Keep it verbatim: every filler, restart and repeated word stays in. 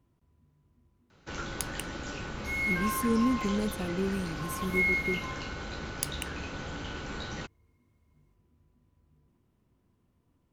Ìrísí onígun mẹ́ta lórí ìrísí roboto.